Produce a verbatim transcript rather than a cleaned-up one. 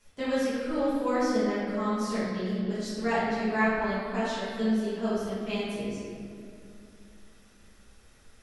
There was a cruel force in their calm certainty which threatened to grapple and crush her flimsy hopes and fancies.